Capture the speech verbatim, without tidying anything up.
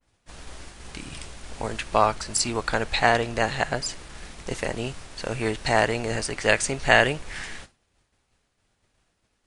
the orange box and see what kind of padding that has, if any. So here's padding. It has the exact same padding.